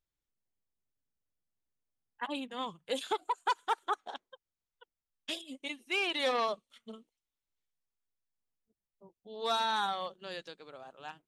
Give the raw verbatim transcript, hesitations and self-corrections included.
Ay, no. ¿En serio? Wow. No, yo tengo que probarla.